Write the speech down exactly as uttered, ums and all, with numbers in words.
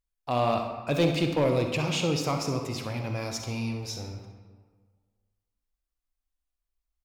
Uh, I think people are like, Josh always talks about these random ass games, and